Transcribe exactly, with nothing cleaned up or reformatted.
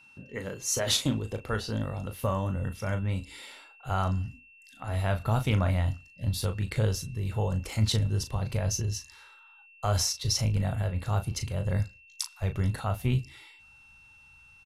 a session with a person or on the phone or in front of me, um, I have coffee in my hand. And so because the whole intention of this podcast is us just hanging out, having coffee together, I bring coffee.